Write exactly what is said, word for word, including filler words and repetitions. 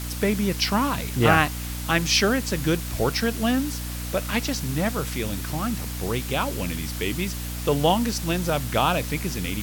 it's maybe a try. Yeah. I, I'm sure it's a good portrait lens, but I just never feel inclined to break out one of these babies. The longest lens I've got, I think, is an eighty.